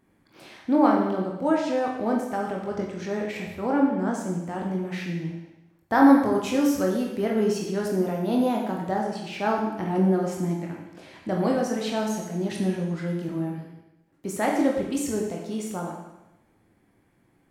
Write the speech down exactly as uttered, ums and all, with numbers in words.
Ну а намного позже он стал работать уже шофером на санитарной машине. Там он получил свои первые серьезные ранения, когда защищал раненого снайпера. Домой возвращался, конечно же, уже героем. Писателю приписывают такие слова.